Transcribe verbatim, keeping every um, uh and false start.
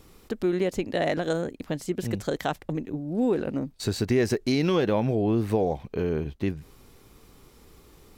bølge af ting, der allerede i princippet skal træde i kraft om en uge eller noget. Så, så det er altså endnu et område, hvor øh, det